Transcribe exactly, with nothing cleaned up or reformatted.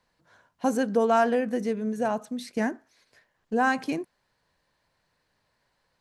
Hazır dolarları da cebimize atmışken. Lakin